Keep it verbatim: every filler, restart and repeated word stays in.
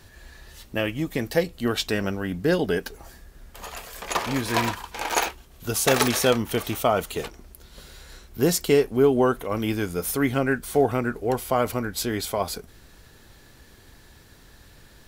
Now you can take your stem and rebuild it using the seventy-seven fifty-five kit. This kit will work on either the three hundred, four hundred, or five hundred series faucet.